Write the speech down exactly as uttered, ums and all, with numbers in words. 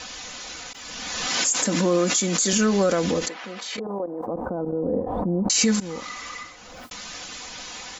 С тобой очень тяжело работать, ничего не показываешь, ничего.